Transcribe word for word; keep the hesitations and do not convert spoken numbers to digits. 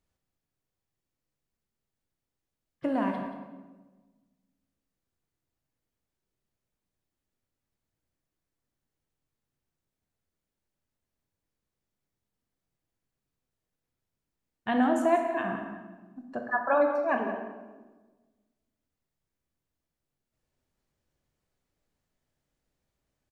Claro, a no ser, ah, toca aprovecharlo.